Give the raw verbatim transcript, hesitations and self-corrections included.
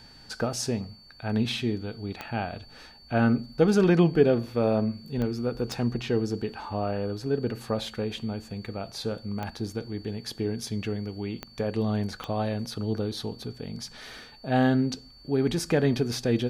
discussing an issue that we'd had. And there was a little bit of, um, you know, that the temperature was a bit high. There was a little bit of frustration, I think, about certain matters that we've been experiencing during the week, deadlines, clients, and all those sorts of things. And we were just getting to the stage, I